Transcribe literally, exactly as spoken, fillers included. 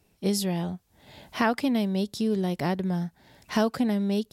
Israel, how can I make you like Admah? How can I make